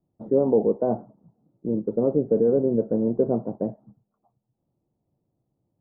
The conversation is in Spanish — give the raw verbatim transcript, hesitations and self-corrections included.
Nació en Bogotá y empezó en las inferiores de Independiente Santa Fe.